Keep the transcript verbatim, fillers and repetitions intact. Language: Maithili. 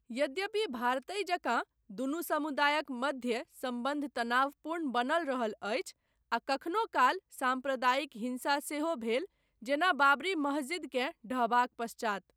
यद्यपि भारतहि जकाँ दुनू समुदायक मध्य सम्बन्ध तनावपूर्ण बनल रहल अछि आ कखनो काल साम्प्रदायिक हिंसा सेहो भेल जेना बाबरी मस्जिदकेँ ढहबाक पश्चात।